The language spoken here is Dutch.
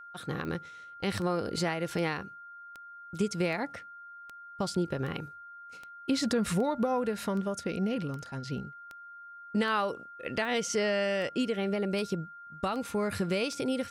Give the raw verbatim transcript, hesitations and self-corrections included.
namen. En gewoon zeiden van ja, dit werk past niet bij mij. Is het een voorbode van wat we in Nederland gaan zien? Nou, daar is uh, iedereen wel een beetje bang voor geweest in ieder